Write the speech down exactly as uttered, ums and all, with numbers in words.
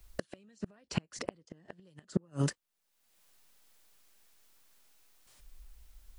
the famous Vitext editor of Linux world.